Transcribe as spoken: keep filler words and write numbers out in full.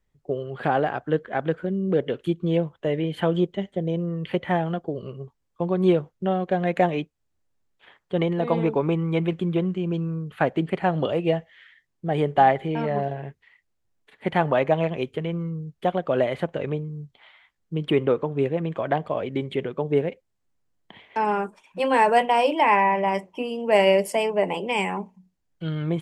cũng khá là áp lực áp lực hơn bữa trước dịch nhiều, tại vì sau dịch á cho nên khách hàng nó cũng không có nhiều, nó càng ngày càng ít, cho nên là công việc Ừ. của mình nhân viên kinh doanh thì mình phải tìm khách hàng mới kìa. Mà hiện tại thì Ờ. à, khách hàng mới càng ngày càng ít, cho nên chắc là có lẽ sắp tới mình mình chuyển đổi công việc ấy, mình có đang có ý định chuyển đổi công việc ấy. Ờ, nhưng mà bên đấy là là chuyên về sale về mảng nào? Ừ, mình